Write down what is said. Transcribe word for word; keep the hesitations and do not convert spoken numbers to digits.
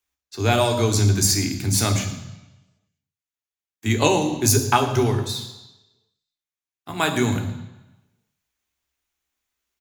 So that all goes into the C, consumption. The O is outdoors. How am I doing?